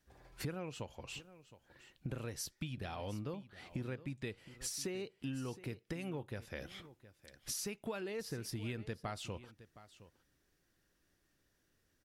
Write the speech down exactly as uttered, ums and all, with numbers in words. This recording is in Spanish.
Cierra los ojos, respira hondo y repite: sé lo que tengo que hacer, sé cuál es el siguiente paso.